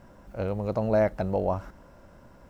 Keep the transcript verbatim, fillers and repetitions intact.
เออมันก็ต้องแลกกันบ่วะ